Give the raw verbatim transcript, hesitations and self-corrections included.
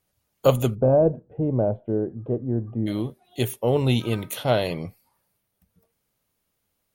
Of the bad paymaster get your due, if only in kine.